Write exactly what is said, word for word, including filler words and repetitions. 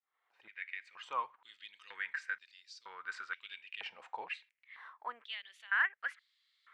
three decades or so, we've bbbeen growing steadily, so this is a good indication, of course. उनके अनुसार उस